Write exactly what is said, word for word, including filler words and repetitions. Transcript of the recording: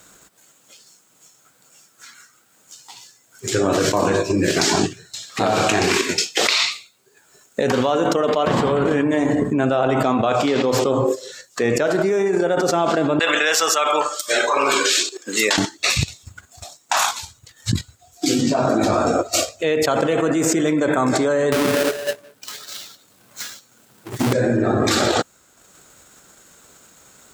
दरवाजे पॉलिश ये दरवाजे थोड़ा पॉलिश हो इन्हों का हाली काम बाकी है दोस्तों। तो चाचा जी जरा तुम अपने बंदे मिले सो साको जी ये छत देखो जी सीलिंग का काम किया है जी।